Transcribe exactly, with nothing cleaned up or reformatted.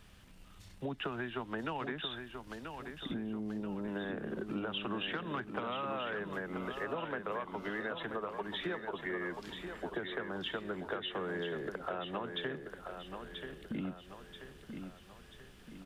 muchos de ellos menores, muchos de ellos menores, y, de ellos menores. Eh, la solución no está en el enorme trabajo que viene haciendo la policía, porque usted hacía mención del caso de anoche, y